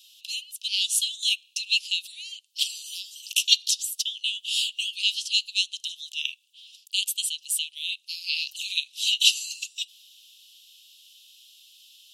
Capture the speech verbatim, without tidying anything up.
ones, but also, like, did we cover it? I just don't know. No, we have to talk about the double date. That's this episode, right? Oh, yeah. Okay.